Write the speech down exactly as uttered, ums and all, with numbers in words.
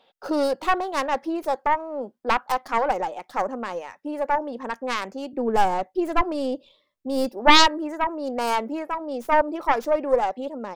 คือถ้าไม่งั้นน่ะพี่จะต้องรับแอ็กเคานต์หลายๆแอ็กเคานต์ทำไมอะพี่จะต้องมีพนักงานที่ดูแลพี่จะต้องมีมีว่านพี่จะต้องมีแนนพี่จะต้องมีส้มที่คอยช่วยดูแลพี่ทำไม